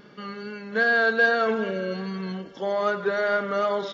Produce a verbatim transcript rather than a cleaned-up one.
لَهُمْ قَدَمَ